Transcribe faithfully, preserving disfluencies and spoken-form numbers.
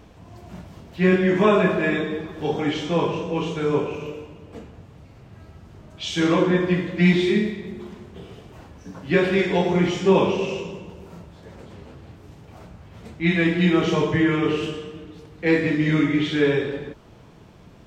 και επιβάλλεται ο Χριστός ως Θεός σε ολόκληρη την πτήση, γιατί ο Χριστός είναι εκείνος ο οποίος εδημιούργησε